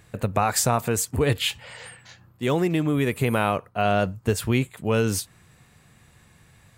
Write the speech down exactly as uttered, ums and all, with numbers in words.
at the box office, which the only new movie that came out uh, this week was